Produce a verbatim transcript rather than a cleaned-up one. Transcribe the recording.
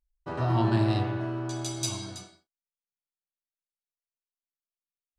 아멘.